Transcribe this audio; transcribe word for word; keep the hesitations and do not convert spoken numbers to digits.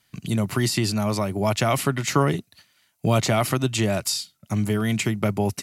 you know, preseason, I was like, watch out for Detroit, watch out for the Jets. I'm very intrigued by both